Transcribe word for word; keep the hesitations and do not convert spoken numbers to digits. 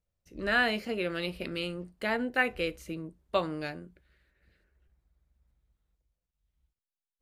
Nada deja que lo maneje. Me encanta que se impongan.